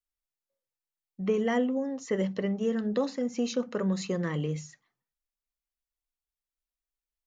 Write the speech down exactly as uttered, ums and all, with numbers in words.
Del álbum se desprendieron dos sencillos promocionales.